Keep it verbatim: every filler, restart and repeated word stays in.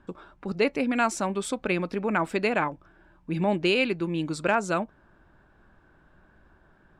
por determinação do Supremo Tribunal Federal. O irmão dele, Domingos Brazão,